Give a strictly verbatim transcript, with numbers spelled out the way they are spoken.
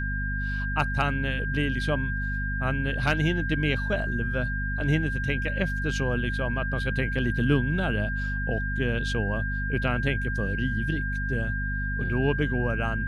Att han blir liksom, han, han hinner inte med själv. Han hinner inte tänka efter så liksom att man ska tänka lite lugnare och så, utan han tänker för ivrigt. Och då begår han